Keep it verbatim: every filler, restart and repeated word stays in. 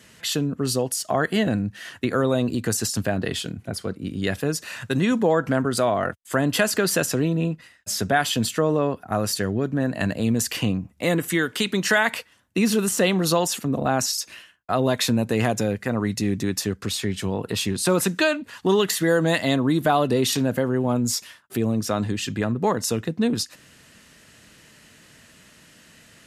Election results are in. The Erlang Ecosystem Foundation. That's what E E F is. The new board members are Francesco Cesarini, Sebastian Strollo, Alistair Woodman, and Amos King. And if you're keeping track, these are the same results from the last election that they had to kind of redo due to procedural issues. So it's a good little experiment and revalidation of everyone's feelings on who should be on the board. So good news.